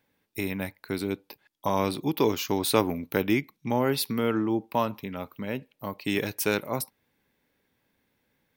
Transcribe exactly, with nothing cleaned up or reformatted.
ének között. Az utolsó szavunk pedig Maurice Merleau-Pontynak megy, aki egyszer azt